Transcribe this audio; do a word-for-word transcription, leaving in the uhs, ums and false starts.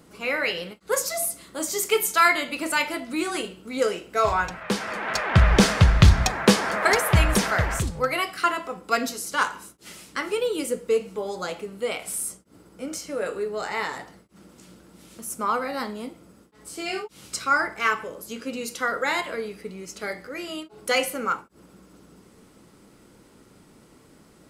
pairing. Let's just, let's just get started because I could really, really go on. First things first, we're gonna cut up a bunch of stuff. I'm gonna use a big bowl like this. Into it we will add a small red onion, two tart apples. You could use tart red or you could use tart green. Dice them up.